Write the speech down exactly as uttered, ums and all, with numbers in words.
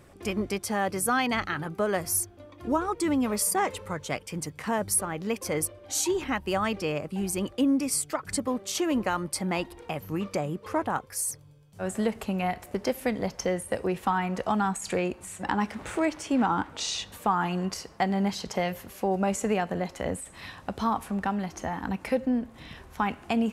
didn't deter designer Anna Bullis. While doing a research project into curbside litters, she had the idea of using indestructible chewing gum to make everyday products. I was looking at the different litters that we find on our streets, and I could pretty much find an initiative for most of the other litters, apart from gum litter, and I couldn't find anything